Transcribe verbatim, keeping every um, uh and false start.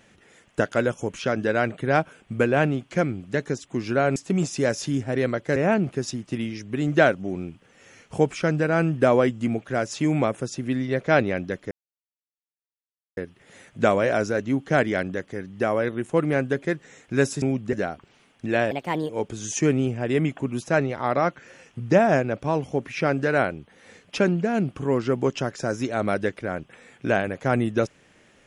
تەقە لە خۆپیشاندەران کرا بەلانی کەم دە کەس کوژران ستمی سیاسی هەرێمەکەیان کەسی تریش بریندار بوون. خۆپیشاندەران داوای دیموکراسی و مافە سیڤیلینەکانیان دەکرد، داوای ئازادی و کاریان دەکرد، داوای ڕیفۆرمیان دەکرد لە سن و دەدا. لایەنەکانی ئۆپۆزیسیۆنی هەرێمی کوردستانی عێراق دایانە پاڵ خۆپیشاندەران. چەندان پرۆژە بۆ چاکسازی ئامادەکران. لایەنەکانی دەست